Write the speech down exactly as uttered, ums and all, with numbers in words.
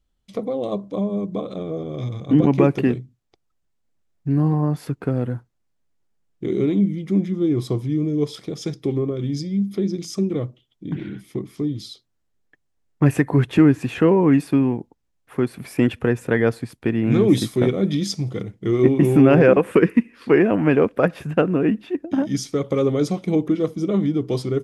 Tava lá a, a, ba- a, a Uma baqueta, baqueta. velho. Nossa, cara. Eu, eu nem vi de onde veio, eu só vi o negócio que acertou meu nariz e fez ele sangrar. E foi, foi isso. Mas você curtiu esse show? Ou isso foi o suficiente pra estragar a sua Não, experiência isso e foi tal? iradíssimo, cara. Eu, Isso, na real, eu- foi, foi a melhor parte da noite. Isso foi a parada mais rock and roll que eu já fiz na vida. Eu posso virar